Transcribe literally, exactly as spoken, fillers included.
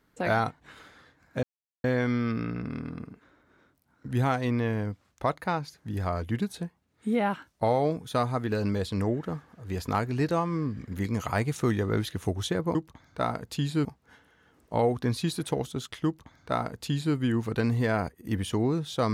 Tak. Ja. Øhm, vi har en øh, podcast, vi har lyttet til. Ja. Og så har vi lavet en masse noter, og vi har snakket lidt om, hvilken rækkefølge, hvad vi skal fokusere på. Der er teaset. Og den sidste torsdags klub, der teasede vi jo for den her episode, som